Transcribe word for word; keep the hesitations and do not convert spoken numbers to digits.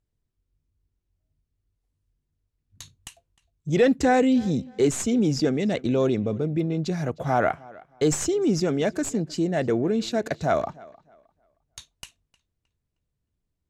Gidan tarihi A C Museum yana Ilorin, babban birnin jihar Kwara. A C Museum ya kasance yana da wurin shakatawa